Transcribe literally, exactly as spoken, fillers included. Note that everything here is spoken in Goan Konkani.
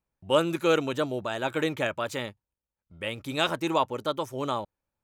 बंद कर म्हज्या मोबायलाकडेन खेळपाचें. बँकिंगाखातीर वापरतां तो फोन हांव.